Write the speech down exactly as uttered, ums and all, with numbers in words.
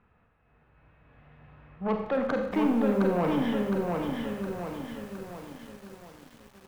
Вот только ты не можешь.